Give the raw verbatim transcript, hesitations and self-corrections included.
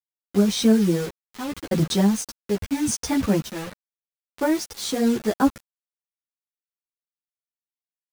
We'll show you how to adjust the pen's temperature. First, show the up